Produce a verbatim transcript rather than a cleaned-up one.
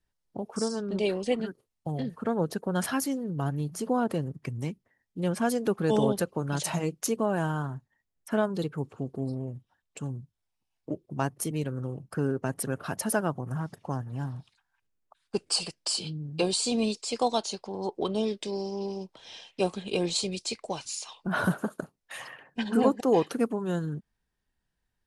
어, 그러면, 근데 그래, 요새는, 어, 응, 그러면 어쨌거나 사진 많이 찍어야 되겠네? 왜냐면 사진도 그래도 어, 어쨌거나 맞아. 잘 찍어야 사람들이 그거 보고 좀 오- 맛집 이러면 그 맛집을 가, 찾아가거나 할 거 아니야. 그치, 그치. 음. 열심히 찍어가지고, 오늘도 여, 열심히 찍고 왔어. 그것도 어떻게 보면